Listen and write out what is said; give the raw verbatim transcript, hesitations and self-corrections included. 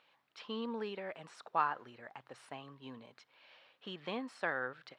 team leader and squad leader at the same unit. He then served